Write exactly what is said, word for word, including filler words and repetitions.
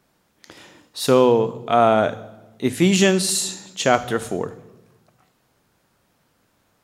So, uh, Ephesians chapter four.